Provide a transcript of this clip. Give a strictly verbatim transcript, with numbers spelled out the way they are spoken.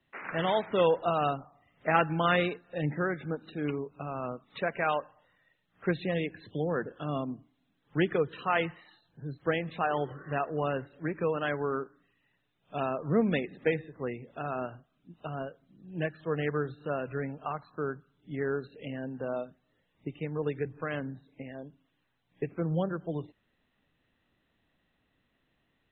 And also uh, add my encouragement to uh, check out Christianity Explored. Um, Rico Tice, whose brainchild that was, Rico and I were uh, roommates, basically, uh, uh, next-door neighbors uh, during Oxford years, and uh, became really good friends. And it's been wonderful to